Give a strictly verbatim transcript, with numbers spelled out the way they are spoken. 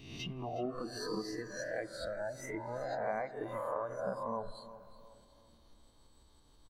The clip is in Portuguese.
Tinham roupas escocesas tradicionais cerimoniais de fora das mãos.